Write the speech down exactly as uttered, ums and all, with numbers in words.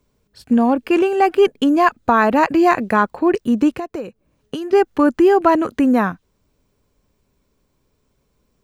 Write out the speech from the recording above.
Snorkelling ᱞᱟᱹᱜᱤᱫ ᱤᱧᱟᱹᱜ ᱯᱟᱭᱨᱟᱜ ᱨᱮᱭᱟᱜ ᱜᱟᱹᱠᱷᱩᱲ ᱤᱫᱤ ᱠᱟᱛᱮ ᱤᱧᱨᱮ ᱯᱟᱹᱛᱭᱟᱹᱣ ᱵᱟᱹᱱᱩᱜ ᱛᱤᱧᱟᱹ ᱾